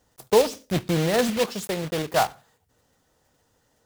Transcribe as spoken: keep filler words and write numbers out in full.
αυτός που την έσδιωξε στα ημιτελικά.